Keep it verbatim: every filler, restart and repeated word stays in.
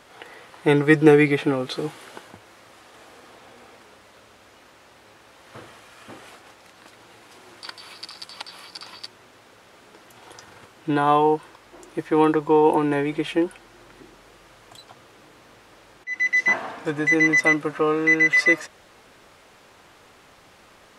and with navigation also. Now if you want to go on navigation, so this is Nissan Patrol six.